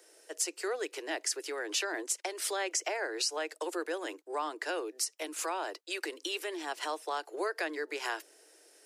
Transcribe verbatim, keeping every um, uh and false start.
that securely connects with your insurance and flags errors like overbilling, wrong codes, and fraud. You can even have HealthLock work on your behalf